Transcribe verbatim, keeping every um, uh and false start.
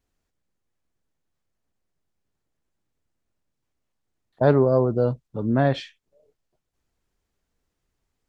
حلو قوي ده، طب ماشي.